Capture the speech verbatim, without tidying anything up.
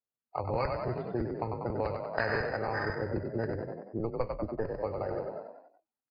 A word history function was added along with the dictionary lookup feature for Bible.